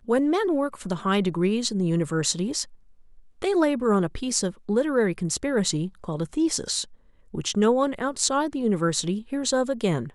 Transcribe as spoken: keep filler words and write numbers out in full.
When men work for the high degrees in the universities, they labor on a piece of literary conspiracy called a thesis, which no one outside the university hears of again.